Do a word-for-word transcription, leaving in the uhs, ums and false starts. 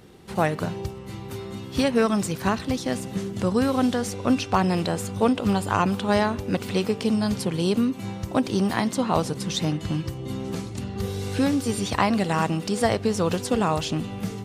Folge. Hier hören Sie Fachliches, Berührendes und Spannendes rund um das Abenteuer, mit Pflegekindern zu leben und ihnen ein Zuhause zu schenken. Fühlen Sie sich eingeladen, dieser Episode zu lauschen.